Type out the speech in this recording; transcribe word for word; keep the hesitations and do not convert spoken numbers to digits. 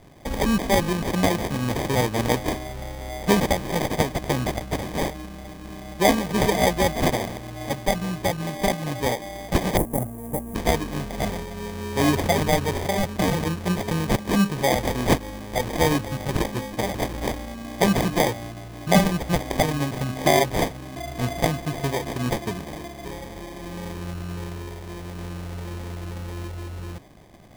Any further information on this flavour list, please don't hesitate to contact us. Then visit our website at w w w dot pizza dot co dot u k, where you'll find over five thousand infinite skin devices at very competitive prices. Once again, my name's Matt Coleman from Flavour, and thank you for watching this video.